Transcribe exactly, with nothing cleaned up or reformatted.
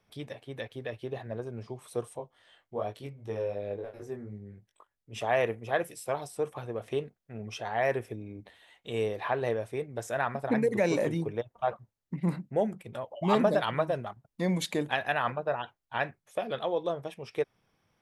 اكيد اكيد اكيد اكيد احنا لازم نشوف صرفة. واكيد آه، لازم. مش عارف مش عارف الصراحة الصرفة هتبقى فين، ومش عارف ال... إيه الحل هيبقى فين. بس انا عامة ممكن عندي نرجع دكتور في للقديم. الكلية بتاعتي. ممكن اه عامة نرجع عامة. كمان. ايه المشكلة؟ انا أنا عامة عن عن- فعلا اه والله ما فيهاش مشكلة.